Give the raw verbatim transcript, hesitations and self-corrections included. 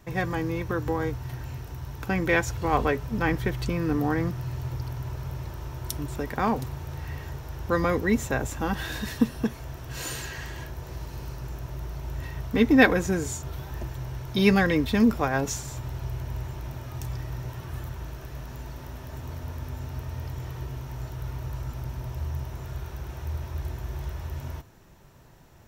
I had my neighbor boy playing basketball at like nine fifteen in the morning. It's like, oh, remote recess, huh? Maybe that was his e-learning gym class.